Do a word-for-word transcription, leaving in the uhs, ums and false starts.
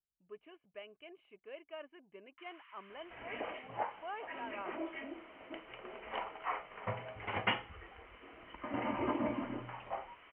بہٕ چھُس بینٛک کٮ۪ن شِکٲرۍ قرضہٕ دِنہٕ کٮ۪ن عملن پٲٹھۍ ناراض۔